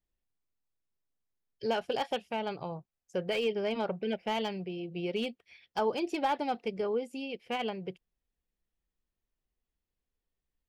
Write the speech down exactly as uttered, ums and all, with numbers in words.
لا، في الاخر فعلا اه صدقي ده زي ما ربنا فعلا بي بيريد. او انتي بعد ما بتتجوزي فعلا